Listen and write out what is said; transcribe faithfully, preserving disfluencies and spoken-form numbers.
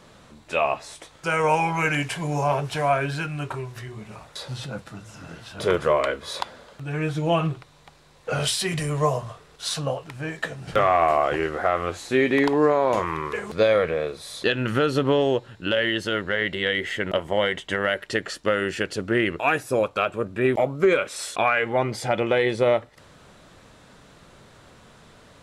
Dust. There are already two hard drives in the computer. Separate, separate. Two drives. There is one a C D ROM slot vacant. Ah, you have a C D ROM. There it is. Invisible laser radiation. Avoid direct exposure to beam. I thought that would be obvious. I once had a laser